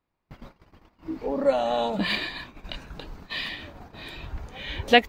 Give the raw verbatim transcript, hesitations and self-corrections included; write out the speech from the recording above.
Ура! Так